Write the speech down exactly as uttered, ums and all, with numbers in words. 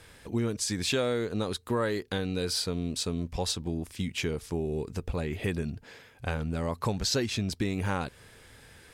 We went to see the show, and that was great, and there's some, some possible future for the play Hidden. Um, there are conversations being had.